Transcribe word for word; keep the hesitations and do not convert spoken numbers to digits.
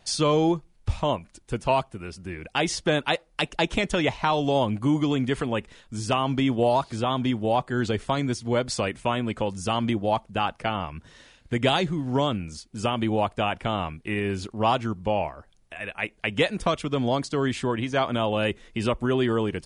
so pumped to talk to this dude. I spent, I, I, I can't tell you how long Googling different, like, zombie walk, zombie walkers. I find this website finally called zombie walk dot com. The guy who runs zombie walk dot com is Roger Barr. I, I, I get in touch with him. Long story short, he's out in L A. He's up really early to